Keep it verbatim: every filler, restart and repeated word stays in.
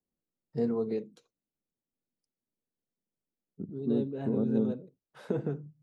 حلوة جدا. مين هيبقى أهلي وزمالك؟